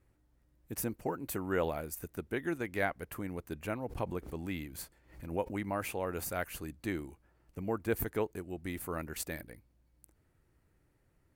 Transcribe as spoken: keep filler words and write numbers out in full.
It's important to realize that the bigger the gap between what the general public believes and what we martial artists actually do, the more difficult it will be for understanding.